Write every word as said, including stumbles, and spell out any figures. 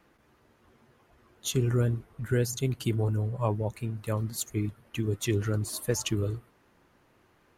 Children dressed in kimono are walking down the street to a children 's festival.